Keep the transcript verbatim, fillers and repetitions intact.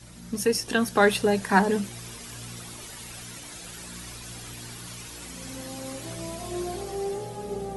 Não sei se o transporte lá é caro.